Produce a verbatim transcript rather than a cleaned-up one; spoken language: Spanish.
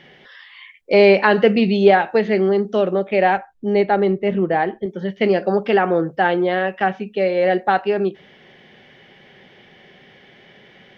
Eh, antes vivía pues en un entorno que era netamente rural, entonces tenía como que la montaña casi que era el patio de mi